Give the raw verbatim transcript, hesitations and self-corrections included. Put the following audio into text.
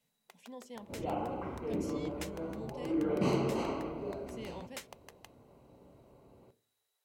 pour financer un projet, comme si je montais... C'est en fait...